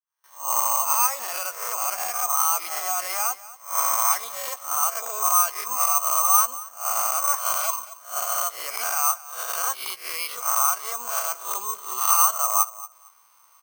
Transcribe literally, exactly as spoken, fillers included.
नगरस्य वर्षकमहाविद्यालयात् वाणिज्यस्नातकोपाधिं प्राप्तवान्। ततः परं तस्य पिता चलच्चित्रेषु कार्यं कर्तुं सुधातवान्।